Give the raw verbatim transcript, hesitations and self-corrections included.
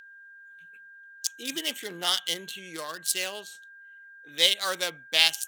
Even if you're not into yard sales, they are the best